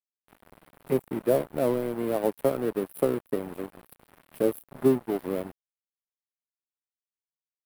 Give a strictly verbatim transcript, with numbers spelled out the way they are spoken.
If you don't know any alternative search engines, just Google them.